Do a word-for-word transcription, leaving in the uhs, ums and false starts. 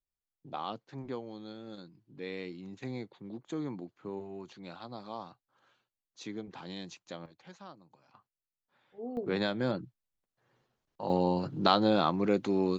나 같은 경우는 내 인생의 궁극적인 목표 중에 하나가 지금 다니는 직장을 퇴사하는 거야. 오, 왜냐면, 어, 나는 아무래도